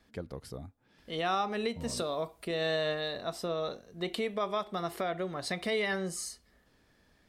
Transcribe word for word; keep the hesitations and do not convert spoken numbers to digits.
enkelt också. Ja, men lite och... så. Och eh, alltså, det kan ju bara vara att man har fördomar. Sen kan ju ens